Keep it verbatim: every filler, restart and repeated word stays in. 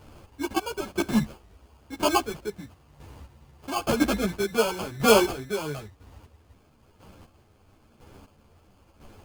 You cannot escape it. You cannot escape it. How can you say go online, go online, go online?